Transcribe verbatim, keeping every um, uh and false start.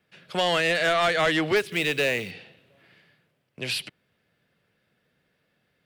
Come on, are you with me today? There's